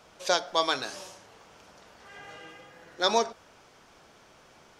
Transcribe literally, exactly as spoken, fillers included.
සක් පමණ. නමුත්